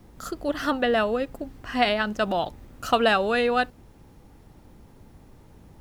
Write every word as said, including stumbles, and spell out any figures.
คือกูทำไปแล้วเว้ยกูพยายามจะบอกเขาแล้วเว้ยว่า